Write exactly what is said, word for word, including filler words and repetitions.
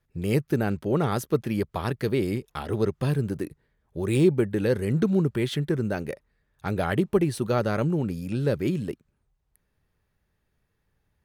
நேத்து நான் போன ஆஸ்பத்திரிய பார்க்கவே அருவருப்பா இருந்தது. ஒரே பெட்டுல ரெண்டு மூணு பேஷண்ட் இருந்தாங்க, அங்க அடிப்படை சுகாதாரம்னு ஒன்னு இல்லவே இல்லை.